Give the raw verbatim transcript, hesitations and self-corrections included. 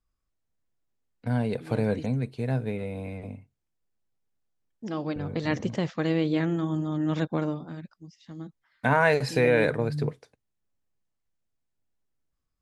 Ah, ya, El Forever Young, artista. ¿de qué era? De... No, bueno, el Forever Young. artista de Forever Young no, no, no recuerdo, a ver cómo se llama. Ah, ese Rod Eh, Stewart.